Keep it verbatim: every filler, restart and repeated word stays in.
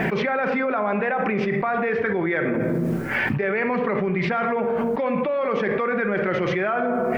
social ha sido la bandera principal de este gobierno. Debemos profundizarlo con todos los sectores de nuestra sociedad